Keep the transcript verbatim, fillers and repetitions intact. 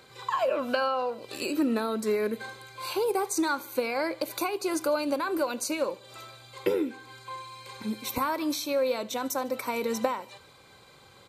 I don't know. Even know, dude. Hey, that's not fair. If Kaito's going, then I'm going too. Pouting Shiria jumps onto Kaito's back.